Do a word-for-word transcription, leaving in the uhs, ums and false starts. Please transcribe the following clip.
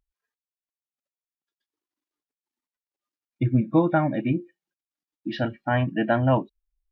If we go down a bit, we shall find the downloads.